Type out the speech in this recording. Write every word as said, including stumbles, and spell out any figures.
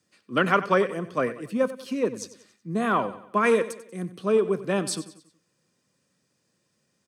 Learn how to play it and play it. If you have kids, now buy it and play it with them. So